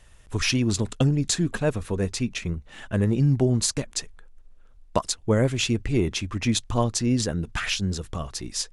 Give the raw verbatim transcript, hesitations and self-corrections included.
for she was not only too clever for their teaching and an inborn skeptic, but wherever she appeared she produced parties and the passions of parties.